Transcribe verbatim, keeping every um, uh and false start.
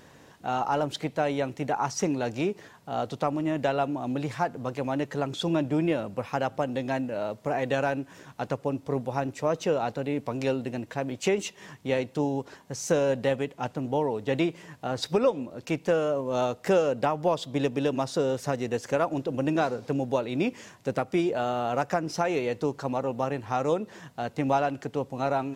uh, alam sekitar yang tidak asing lagi, uh, terutamanya dalam uh, melihat bagaimana kelangsungan dunia berhadapan dengan uh, peredaran ataupun perubahan cuaca atau dipanggil dengan climate change, iaitu Sir David Attenborough. Jadi uh, sebelum kita uh, ke Davos bila-bila masa sahaja dari sekarang untuk mendengar temu bual ini, tetapi uh, rakan saya iaitu Kamarul Bahrin Harun, uh, Timbalan Ketua Pengarang